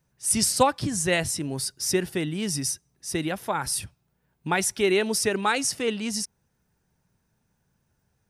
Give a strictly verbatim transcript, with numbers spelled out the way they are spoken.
Se só quiséssemos ser felizes, seria fácil. Mas queremos ser mais felizes.